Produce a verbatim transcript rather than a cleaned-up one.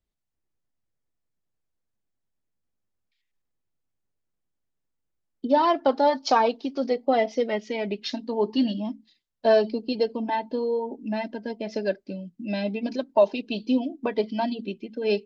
यार पता, चाय की तो देखो ऐसे वैसे एडिक्शन तो होती नहीं है। अ, क्योंकि देखो मैं तो मैं पता कैसे करती हूँ। मैं भी मतलब कॉफी पीती हूँ बट इतना नहीं पीती, तो एक